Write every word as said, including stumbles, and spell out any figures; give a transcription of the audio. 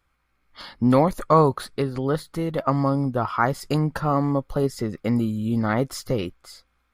North Oaks is listed among the highest income places in the United States.